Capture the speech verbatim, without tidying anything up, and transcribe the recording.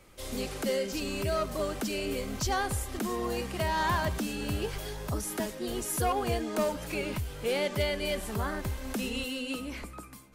Někteří roboti jen čas tvůj krátí, ostatní jsou jen loutky, jeden je zlatý.